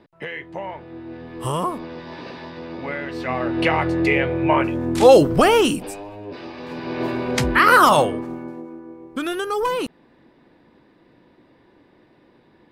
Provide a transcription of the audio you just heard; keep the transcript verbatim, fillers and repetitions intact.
Hey, Pong. Huh? Where's our goddamn money? Oh, wait! Ow! No, no, no, no, wait!